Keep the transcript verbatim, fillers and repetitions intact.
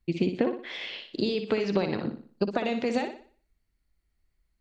Visito. Y pues bueno, para empezar,